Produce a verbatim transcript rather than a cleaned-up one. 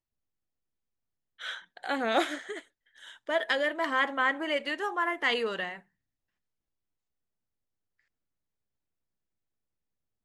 हाँ। पर अगर मैं हार मान भी लेती हूँ तो हमारा टाई हो रहा है।